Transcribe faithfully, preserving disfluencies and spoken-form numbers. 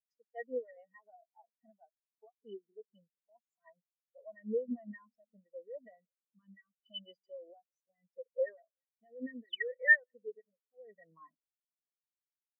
to February, I have a, a kind of a fluffy looking plus sign, but when I move my mouse up into the ribbon, my mouse changes to a left slanted arrow. Now remember, your arrow could be a different color than mine.